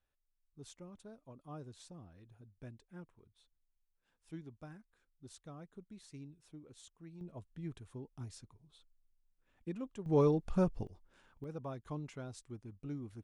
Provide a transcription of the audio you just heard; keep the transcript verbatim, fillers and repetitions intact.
The strata on either side had bent outwards. Through the back, the sky could be seen through a screen of beautiful icicles. It looked a royal purple, whether by contrast with the blue of the